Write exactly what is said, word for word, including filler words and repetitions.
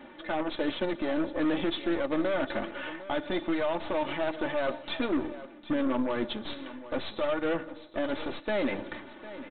conversation again in the history of America. I think we also have to have two minimum wages, a starter and a sustaining.